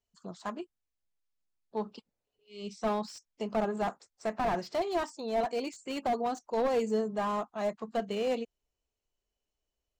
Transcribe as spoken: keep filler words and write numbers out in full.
não sabe? Porque são temporadas separadas. Tem, assim, ela, ele cita algumas coisas da época dele,